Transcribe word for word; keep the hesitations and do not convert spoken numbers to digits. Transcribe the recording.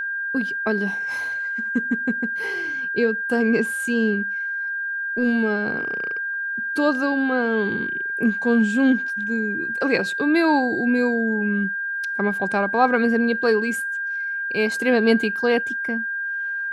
Ui, olha, eu tenho assim uma toda uma um conjunto de aliás, o meu o meu está-me a faltar a palavra, mas a minha playlist é extremamente eclética.